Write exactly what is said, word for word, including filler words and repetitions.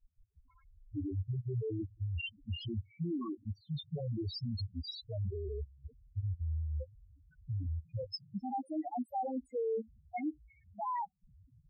to the tribulation to secure the system that seems to be stumbled. So I think I'm starting to think that